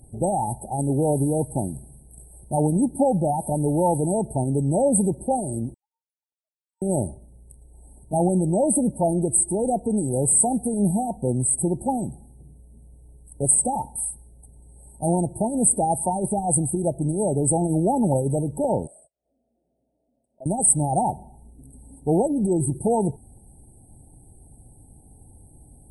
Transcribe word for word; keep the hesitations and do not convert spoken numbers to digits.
back on the wheel of the airplane. Now, when you pull back on the wheel of an airplane, the nose of the plane is in the air. Now, when the nose of the plane gets straight up in the air, something happens to the plane. It stops. And when a plane is stopped five thousand feet up in the air, there's only one way that it goes. And that's not up. Well, what you do is you pull the